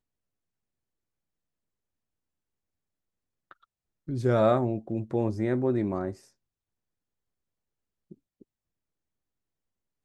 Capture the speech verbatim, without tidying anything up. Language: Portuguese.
Já, um, com um pãozinho é bom demais.